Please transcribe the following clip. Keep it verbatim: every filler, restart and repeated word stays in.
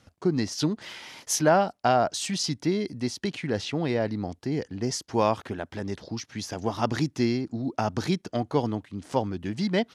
connaissons, cela a suscité des spéculations et a alimenté l'espoir que la planète rouge puisse avoir abrité ou abrite encore donc une forme de vie, mais